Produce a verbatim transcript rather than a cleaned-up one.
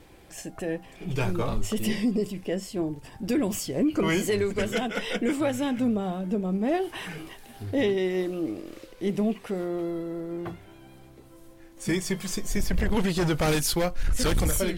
C'était, c'était une éducation de l'ancienne, comme oui. disait le voisin, le voisin de ma, de ma mère. Et, et donc... Euh... C'est, c'est, plus, c'est, c'est plus compliqué de parler de soi. C'est, c'est vrai qu'on n'a pas...